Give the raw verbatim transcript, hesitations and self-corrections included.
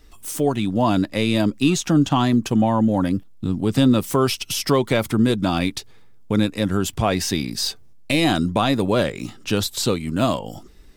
forty-one a.m. Eastern Time tomorrow morning, within the first stroke after midnight when it enters Pisces. And, by the way, just so you know,